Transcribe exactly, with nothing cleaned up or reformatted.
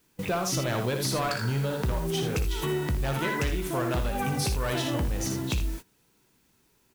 us on our website, Numa dot church. Now get ready for another inspirational message.